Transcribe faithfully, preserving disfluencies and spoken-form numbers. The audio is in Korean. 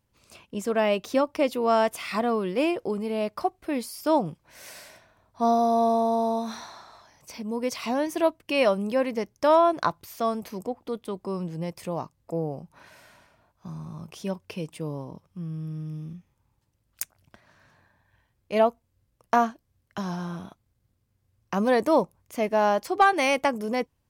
이소라의 기억해줘와 잘 어울릴 오늘의 커플송. 어... 제목에 자연스럽게 연결이 됐던 앞선 두 곡도 조금 눈에 들어왔고 어, 기억해줘. 음... 이렇게 아, 아, 아무래도 제가 초반에 딱 눈에